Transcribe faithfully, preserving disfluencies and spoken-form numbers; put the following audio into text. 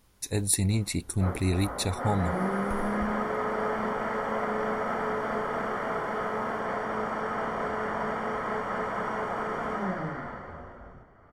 Edziniĝi kun pli riĉa homo.